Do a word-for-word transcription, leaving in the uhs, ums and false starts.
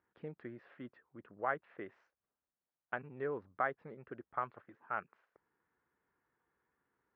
came to his feet with white face and nails biting into the palms of his hands.